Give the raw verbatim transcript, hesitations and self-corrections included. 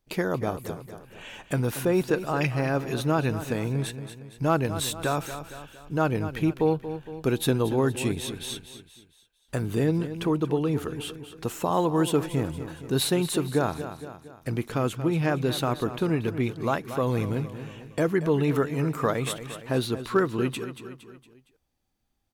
care about them. And the faith that I have is not in things, not in stuff, not in people, but it's in the Lord Jesus. And then toward the believers, the followers of Him, the saints of God. And because we have this opportunity to be like Philemon, every believer in Christ has the privilege